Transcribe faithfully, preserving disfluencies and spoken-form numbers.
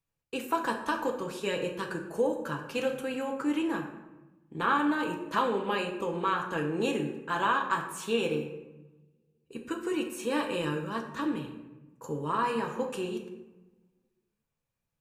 I whakatakoto hia e taku kōka ki roto i o kuringa. Nāna I tango mai tō mātou ngeru ara a tiere. I pupuri tia e au a tame, ko wāia hoki.